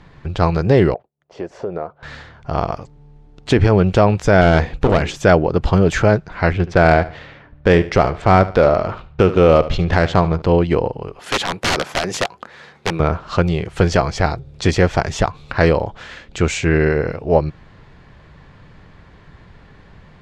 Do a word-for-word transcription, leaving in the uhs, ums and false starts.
文章的内容。其次呢，啊、呃，这篇文章在不管是在我的朋友圈，还是在被转发的各个平台上呢，都有非常大的反响。那么和你分享一下这些反响，还有就是我们